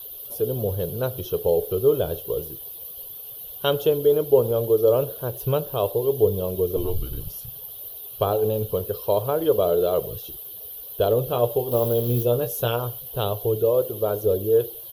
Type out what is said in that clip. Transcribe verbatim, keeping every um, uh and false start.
مسئله مهم، نه پیش پا افتاده و لجبازی. همچنین بین بنیانگذاران حتما توافق بنیانگذار رو بنویسید. فرق نمی‌کنه که خواهر یا برادر باشید. در اون توافق نامه میزان سهم، تعهدات، وظایف